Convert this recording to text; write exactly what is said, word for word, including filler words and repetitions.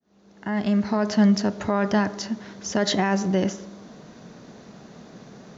An important product such as this